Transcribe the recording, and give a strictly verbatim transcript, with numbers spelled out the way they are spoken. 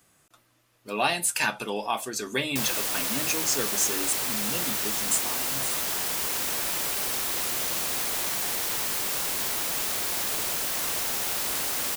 Reliance Capital offers a range of financial services in many business lines.